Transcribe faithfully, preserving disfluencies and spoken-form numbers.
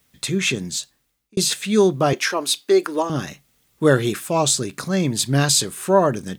institutions is fueled by Trump's big lie, where he falsely claims massive fraud in the